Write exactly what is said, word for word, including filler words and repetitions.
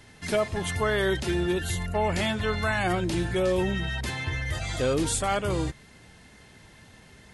Couple squares do its four hands around you go. Dos side